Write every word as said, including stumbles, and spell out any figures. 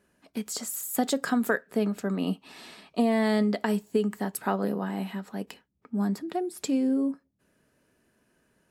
It's just such a comfort thing for me. And I think that's probably why I have like one, sometimes two.